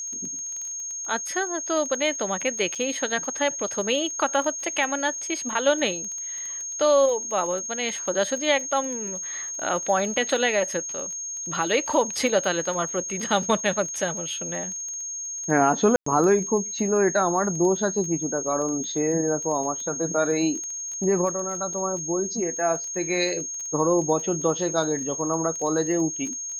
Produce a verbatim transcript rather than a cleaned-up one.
আচ্ছা, না তো মানে তোমাকে দেখেই সোজা কথায় প্রথমেই কথা হচ্ছে কেমন আছিস, ভালো নেই তো। বাবা, মানে সোজাসুজি একদম পয়েন্টে চলে গেছে তো। ভালোই ক্ষোভ ছিল তাহলে তোমার প্রতি, যা মনে হচ্ছে আমার শুনে। হ্যাঁ, আসলে ভালোই খুব ছিল, এটা আমার দোষ আছে কিছুটা। কারণ সে দেখো আমার সাথে তার এই যে ঘটনাটা তোমায় বলছি, এটা আজ থেকে ধরো বছর দশেক আগের, যখন আমরা কলেজে উঠি।